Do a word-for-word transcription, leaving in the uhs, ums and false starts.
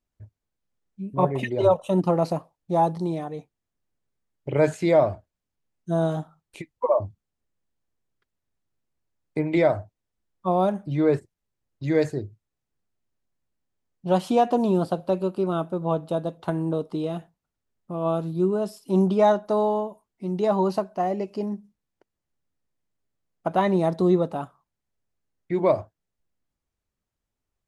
Not option India. They, option थोड़ा सा याद नहीं आ रही। रसिया, हाँ। क्यूबा, इंडिया, और यूएस, यूएसए। रशिया तो नहीं हो सकता क्योंकि वहां पे बहुत ज्यादा ठंड होती है। और यूएस, इंडिया तो इंडिया हो सकता है लेकिन पता नहीं यार, तू ही बता। क्यूबा।